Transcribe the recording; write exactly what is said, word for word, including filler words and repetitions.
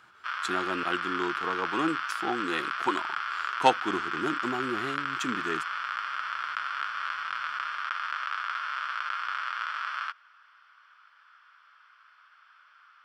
지나간 날들로 돌아가보는 추억여행 코너, 거꾸로 흐르는 음악여행 준비되어 있습니다.